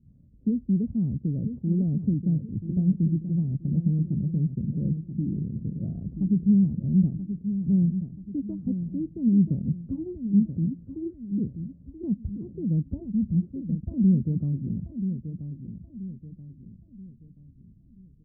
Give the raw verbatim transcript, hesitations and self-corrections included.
学习的话，这个除了可以在补习班学习之外，很多朋友可能会选择去这个咖啡厅啊等等。那据说还出现了一种高级读书室，那它这个高级读书室到底有多高级呢？到底有多高级呢？到底有多高级呢？